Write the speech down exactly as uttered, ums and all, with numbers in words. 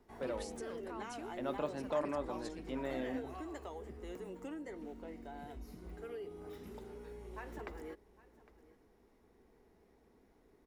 pero en otros entornos donde se tiene...